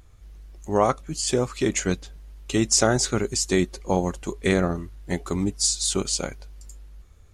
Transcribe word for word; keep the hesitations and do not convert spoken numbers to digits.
Racked with self-hatred, Kate signs her estate over to Aaron and commits suicide.